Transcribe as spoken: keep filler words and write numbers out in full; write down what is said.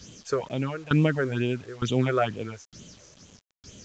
So I know in Denmark when they did it, it was only like at a